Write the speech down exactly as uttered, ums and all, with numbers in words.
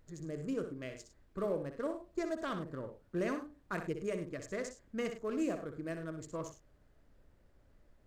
με δύο τιμές, προ-μετρό και μετά-μετρό. Πλέον, αρκετοί ενοικιαστές με ευκολία προκειμένου να μισθώσουν